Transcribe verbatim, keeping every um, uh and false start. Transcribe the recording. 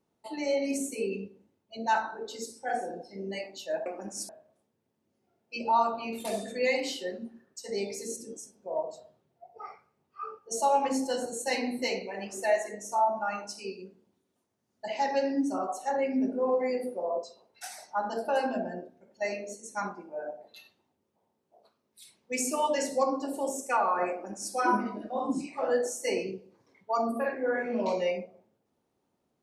clearly see in that which is present in nature and spirit. He argued from creation to the existence of God. The psalmist does the same thing when he says in Psalm nineteen, "The heavens are telling the glory of God, and the firmament proclaims his handiwork." We saw this wonderful sky and swam in the multicoloured sea one February morning